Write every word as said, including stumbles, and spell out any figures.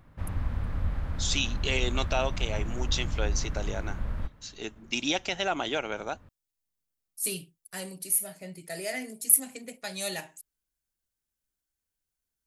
Sí, he notado que hay mucha influencia italiana. Eh, diría que es de la mayor, ¿verdad? Sí, hay muchísima gente italiana y muchísima gente española.